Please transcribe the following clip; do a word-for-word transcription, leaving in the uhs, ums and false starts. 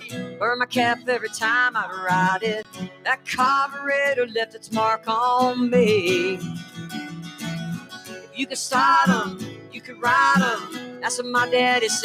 Wear my cap every time I ride it. That carburetor left its mark on me. If you could start them, you could ride them. That's what my daddy said.